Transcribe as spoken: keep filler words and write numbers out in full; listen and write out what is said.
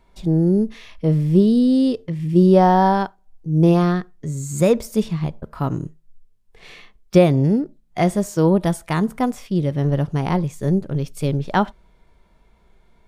wie wir mehr Selbstsicherheit bekommen. Denn es ist so, dass ganz, ganz viele, wenn wir doch mal ehrlich sind, und ich zähle mich auch